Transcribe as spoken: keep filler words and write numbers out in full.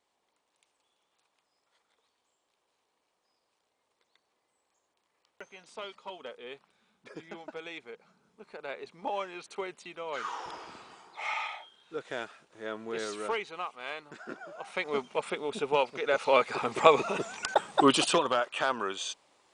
It's freaking so cold out here, you won't believe it. Look at that, it's minus twenty-nine. Look how yeah, we're it's uh... freezing up, man. I think we'll I think we'll survive. Get that fire going, brother. We were just talking about cameras.